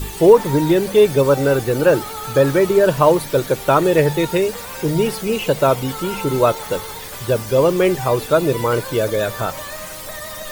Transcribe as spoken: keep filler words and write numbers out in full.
Fort William के governor general Belvedere house Calcutta में रहते थे उन्नीसवीं शताब्दी की शुरुआत तक, जब गवर्नमेंट हाउस का निर्माण किया गया था।